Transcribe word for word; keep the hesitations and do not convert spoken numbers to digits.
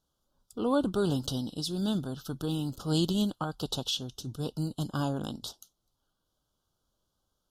Lord Burlington is remembered for bringing Palladian architecture to Britain and Ireland.